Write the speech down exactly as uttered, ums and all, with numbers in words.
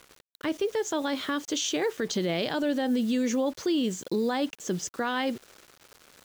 I think that's all I have to share for today, other than the usual. Please like, subscribe,